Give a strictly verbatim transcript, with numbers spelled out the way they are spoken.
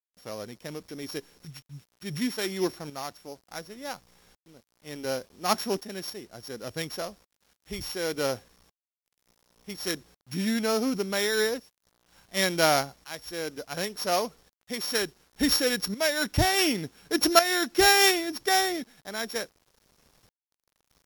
fella, and he came up to me and said, did you say you were from Knoxville? I said, yeah. In uh, Knoxville, Tennessee. I said, I think so. He said, uh, he said, do you know who the mayor is? And uh, I said, I think so. He said, he said, it's Mayor Kane. It's Mayor Kane. It's Kane. And I said,